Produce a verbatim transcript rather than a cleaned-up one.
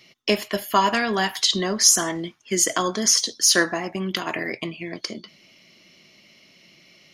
If the father left no son, his eldest surviving daughter inherited.